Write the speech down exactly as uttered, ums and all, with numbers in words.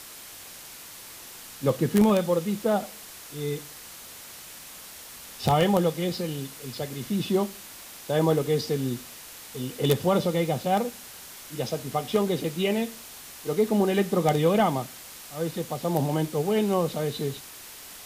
Los que fuimos deportistas eh, sabemos lo que es el, el sacrificio, sabemos lo que es el, el, el esfuerzo que hay que hacer y la satisfacción que se tiene, pero que es como un electrocardiograma. A veces pasamos momentos buenos, a veces